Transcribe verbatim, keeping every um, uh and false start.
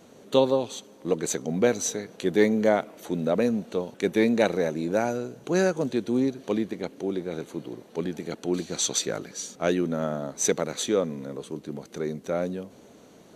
Todo lo que se converse, que tenga fundamento, que tenga realidad, pueda constituir políticas públicas del futuro, políticas públicas sociales. Hay una separación en los últimos treinta años